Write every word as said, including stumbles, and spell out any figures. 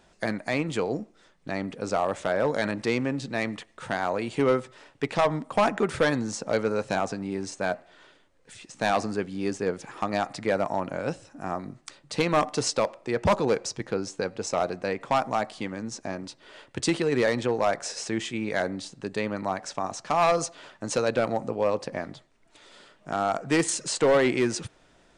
an angel named Aziraphale and a demon named Crowley, who have become quite good friends over the thousand years that thousands of years they've hung out together on Earth, um, team up to stop the apocalypse because they've decided they quite like humans, and particularly the angel likes sushi and the demon likes fast cars, and so they don't want the world to end. Uh, this story is